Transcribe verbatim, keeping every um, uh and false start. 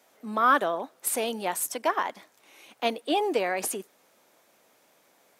model saying yes to God. And in there, I see